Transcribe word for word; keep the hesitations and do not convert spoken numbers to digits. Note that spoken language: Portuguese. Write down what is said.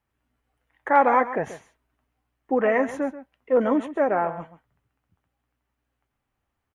Caracas! Por essa eu não esperava.